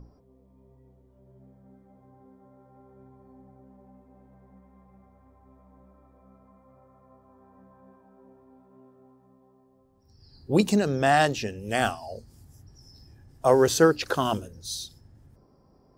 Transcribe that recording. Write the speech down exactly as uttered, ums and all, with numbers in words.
We can imagine now a research commons